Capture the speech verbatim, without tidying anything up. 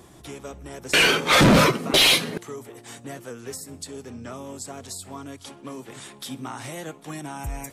Give up, never stop, prove it. Never listen to the no's, I just wanna keep moving. Keep my head up when I act